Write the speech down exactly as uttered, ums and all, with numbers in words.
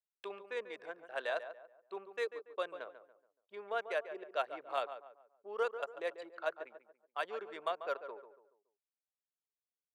तुमचे निधन झाल्यास तुमचे उत्पन्न किंवा त्यातील काही भाग पूरक असल्याची खात्री आयुर्विमा करतो.